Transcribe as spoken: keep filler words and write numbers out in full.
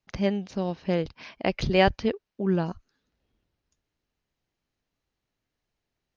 Tensorfeld, erklärte Ulla.